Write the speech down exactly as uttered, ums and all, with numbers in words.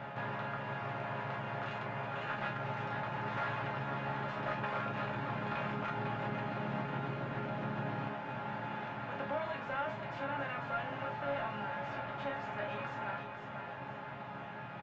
exhaust, like shut on that outside and what's that on the super chest, is that eighty-seven?